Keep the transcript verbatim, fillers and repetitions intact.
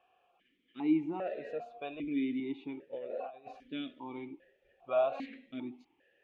Isa is a spelling variation on Arista or in Basque origin.